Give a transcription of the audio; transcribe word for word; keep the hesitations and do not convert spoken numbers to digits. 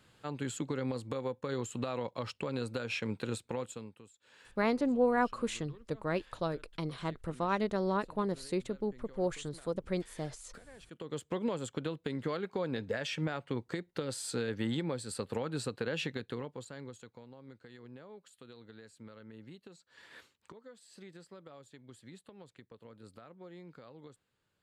Brandon wore our cushion, the great cloak, and had provided a like one of suitable proportions for the princess. Tokios prognozės, kodėl penkiolika, o ne dešimt metų, kaip tas vėjimasis atrodys, tai reiškia, kad Europos Sąjungos ekonomika jau neaugs, todėl galėsime ramiai vytis. Kokios sritys labiausiai bus vystomos, kaip atrodys darbo rinka, algos?